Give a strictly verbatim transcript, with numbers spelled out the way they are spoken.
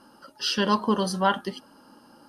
szeroko rozwartych